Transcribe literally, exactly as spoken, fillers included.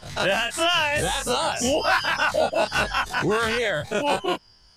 That's us. That's us. Wow. We're here.